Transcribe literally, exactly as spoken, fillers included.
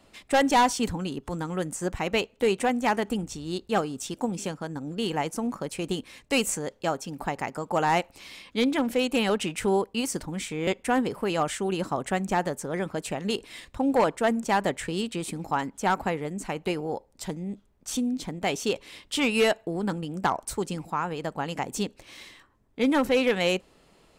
专家系统里不能论资排辈，对专家的定级要以其贡献和能力来综合确定，对此要尽快改革过来。任正非电邮指出，与此同时，专委会要梳理好专家的责任和权利，通过专家的垂直循环，加快人才队伍陈新陈代谢，制约无能领导，促进华为的管理改进。任正非认为，